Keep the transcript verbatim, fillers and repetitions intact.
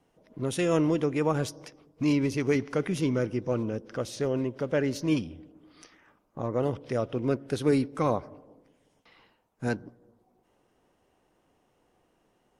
No see on muidugi vahest niiviisi võib ka küsimärgi panna, et kas see on ikka päris nii. Aga noh, teatud mõttes võib ka.